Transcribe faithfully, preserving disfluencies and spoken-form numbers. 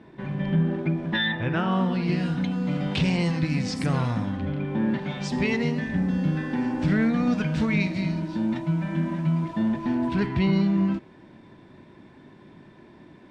and all your candy's gone, spinning through the previews, flipping